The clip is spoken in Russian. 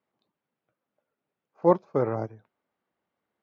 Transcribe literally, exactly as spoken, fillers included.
форд феррари